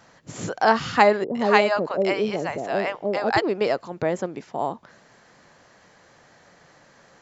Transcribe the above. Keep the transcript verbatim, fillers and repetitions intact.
s~ a high higher co~ and it is nicer and and I think we made a comparison before